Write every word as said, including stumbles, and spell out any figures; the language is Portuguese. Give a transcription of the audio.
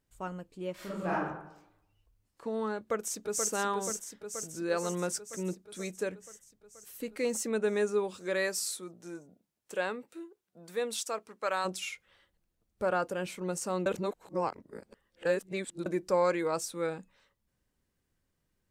de forma que lhe é favorável. Com a participação, participação de Elon Musk no Twitter, fica em cima da mesa o regresso de Trump. Devemos estar preparados para a transformação do auditório à sua